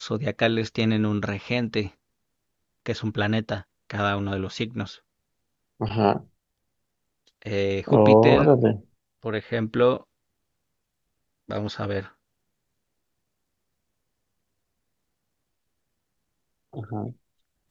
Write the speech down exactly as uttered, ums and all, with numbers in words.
zodiacales tienen un regente, que es un planeta, cada uno de los signos. Ajá. Eh, Júpiter, Órale. por ejemplo, vamos a ver. Ajá.